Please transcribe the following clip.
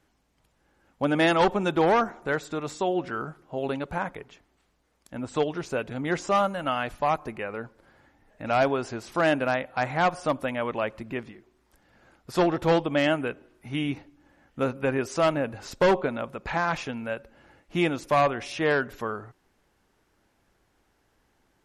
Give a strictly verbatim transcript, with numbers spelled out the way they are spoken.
When the man opened the door, there stood a soldier holding a package. And the soldier said to him, "Your son and I fought together, and I was his friend, and I, I have something I would like to give you." The soldier told the man that he, the, that his son had spoken of the passion that he and his father shared for